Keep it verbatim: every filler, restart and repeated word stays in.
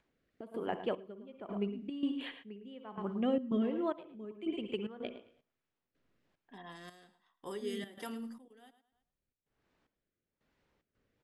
Thật sự là kiểu giống như kiểu mình đi mình đi vào một nơi mới luôn ấy, mới tinh tỉnh tỉnh luôn ấy. À, ủa vậy Ừ. là trong khu đó